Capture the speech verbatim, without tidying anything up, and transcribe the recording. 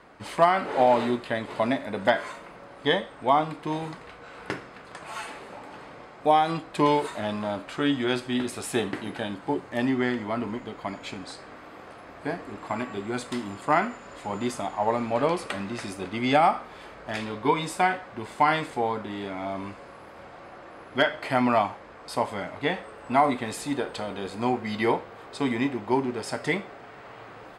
front, or you can connect at the back. Okay, one, two, one, two, and uh, three U S B is the same. You can put anywhere you want to make the connections. Okay, you connect the U S B in front for these uh, Avalon models, and this is the D V R. And you go inside to find for the um, web camera software. Okay, now you can see that uh, there's no video, so you need to go to the setting.